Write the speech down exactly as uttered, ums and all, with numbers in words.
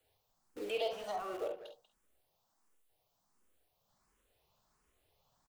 دي لذيذة قوي برضه.